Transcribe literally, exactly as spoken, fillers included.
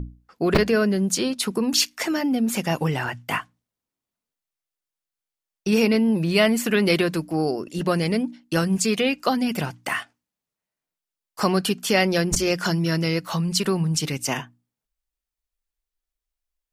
오래되었는지 조금 시큼한 냄새가 올라왔다. 이해는 미안수를 내려두고 이번에는 연지를 꺼내 들었다. 거무튀튀한 연지의 겉면을 검지로 문지르자